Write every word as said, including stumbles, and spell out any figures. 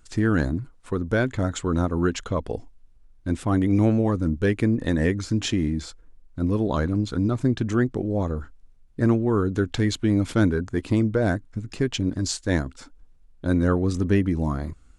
Fear in, for the Badcocks were not a rich couple, and finding no more than bacon and eggs and cheese, and little items, and nothing to drink but water. In a word, their taste being offended, they came back to the kitchen and stamped, and there was the baby lying.